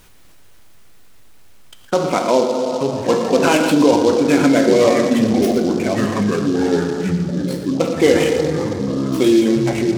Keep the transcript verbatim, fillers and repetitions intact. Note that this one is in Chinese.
他不反哦，我我当然听过，我之前还买过英国股票，对，所以还是